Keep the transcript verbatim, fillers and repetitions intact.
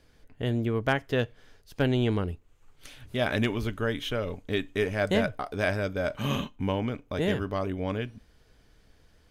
and you were back to spending your money. Yeah, and it was a great show. It it had yeah. that that had that moment like yeah. everybody wanted.